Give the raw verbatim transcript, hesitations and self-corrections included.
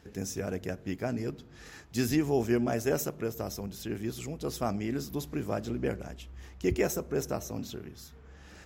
penitenciária, que é a P I Canedo, desenvolver mais essa prestação de serviço junto às famílias dos privados de liberdade. O que é essa prestação de serviço?